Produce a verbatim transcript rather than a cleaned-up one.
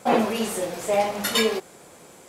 same reasons and